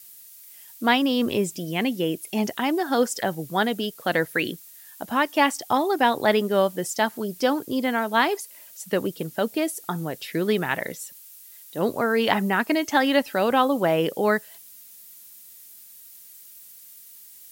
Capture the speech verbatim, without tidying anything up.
My name is Deanna Yates, and I'm the host of Wanna Be Clutter-Free, a podcast all about letting go of the stuff we don't need in our lives so that we can focus on what truly matters. Don't worry, I'm not going to tell you to throw it all away or